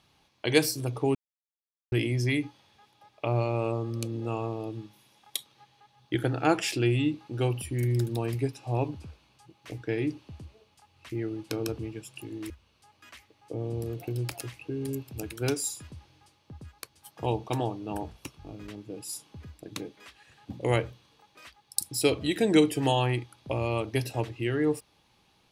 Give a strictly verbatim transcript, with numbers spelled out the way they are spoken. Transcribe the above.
I guess the code is really easy. Um, um, you can actually go to my GitHub. Okay, here we go. Let me just do uh, like this. Oh, come on, no, I want this like this. All right, so you can go to my uh, GitHub here. You'll